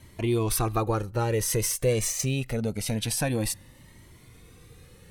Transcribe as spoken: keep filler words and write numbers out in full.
salvaguardare se stessi, credo che sia necessario